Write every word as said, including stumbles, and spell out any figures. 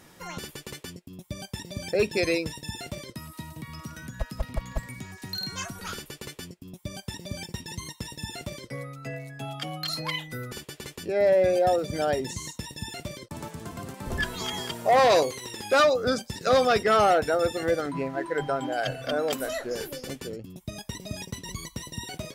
Hey, kidding. Yay, that was nice. Oh, that was, oh my god, that was a rhythm game. I could have done that. I love that shit. Okay.